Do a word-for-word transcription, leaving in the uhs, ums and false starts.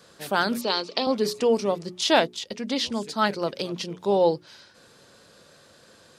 France as eldest daughter of the Church, a traditional title of ancient Gaul.